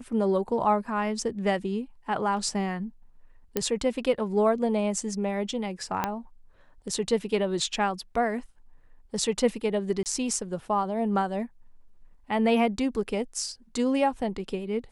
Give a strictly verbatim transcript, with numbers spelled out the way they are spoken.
from the local archives at Vevey at Lausanne, the certificate of Lord Linnaeus's marriage in exile, the certificate of his child's birth, the certificate of the decease of the father and mother, and they had duplicates, duly authenticated,